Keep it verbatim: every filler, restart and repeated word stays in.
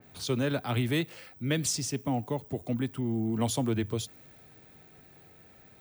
personnel arriver, même si ce n'est pas encore pour combler tout l'ensemble des postes.